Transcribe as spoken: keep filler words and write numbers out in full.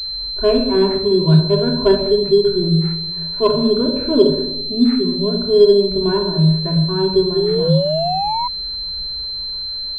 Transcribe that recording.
Pray ask me whatever questions you please, for in good truth you see more clearly into my life than I do myself.